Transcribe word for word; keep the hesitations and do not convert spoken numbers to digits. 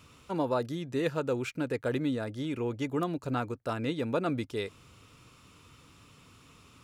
ಪರಿಣಾಮವಾಗಿ ದೇಹದ ಉಷ್ಣತೆ ಕಡಿಮೆಯಾಗಿ ರೋಗಿ ಗುಣಮುಖನಾಗುತ್ತಾನೆ ಎಂಬ ನಂಬಿಕೆ.